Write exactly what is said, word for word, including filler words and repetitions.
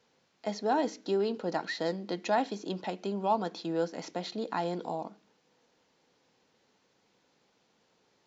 as well as skewing production the drive is impacting raw materials especially iron ore